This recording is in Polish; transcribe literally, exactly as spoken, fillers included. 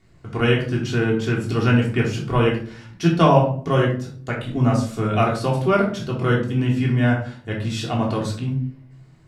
projekty, czy, czy wdrożenie w pierwszy projekt, czy to projekt taki u nas w Arc Software, czy to projekt w innej firmie jakiś amatorski?